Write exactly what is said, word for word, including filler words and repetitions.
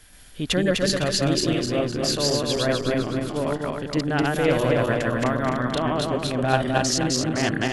He turned up his cuffs neatly and rubbed the sole of his right boot on the floor. It did not fail, however, that Margot Mordaunt was looking about in a similar manner.